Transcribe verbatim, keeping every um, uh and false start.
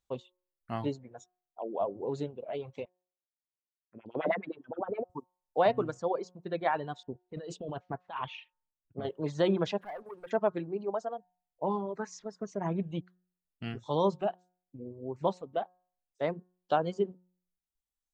خُش آه. Frisbee مثلًا أو أو أو زِنجر أيًا كان. بابا نعمل إيه؟ بابا ناكل، هو ياكل بس هو اسمه كده جِه على نَفْسه، كده اسمه ما اتمتّعش، ما مش زي ما شافها أول ما شافها في المنيو مثلًا، آه بس، بس، بس أنا هاجيب دي، إمم. وخلاص بقى واتبسط بقى، فاهم؟ بتاع نزل